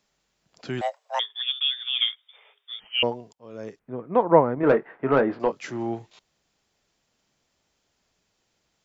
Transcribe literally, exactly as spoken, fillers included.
So you wrong or like you know not wrong. I mean like you know like it's not true.